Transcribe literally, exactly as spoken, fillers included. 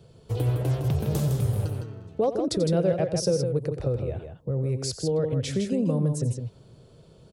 Welcome to another episode of Wikipedia, where we explore intriguing moments in